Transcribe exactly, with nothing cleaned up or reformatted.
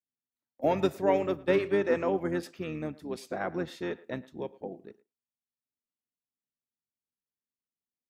on the throne of David and over his kingdom, to establish it and to uphold it